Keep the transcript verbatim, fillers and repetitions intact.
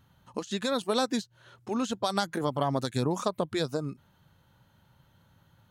Ο συγκεκριμένος πελάτης πουλούσε πανάκριβα πράγματα και ρούχα, τα οποία δεν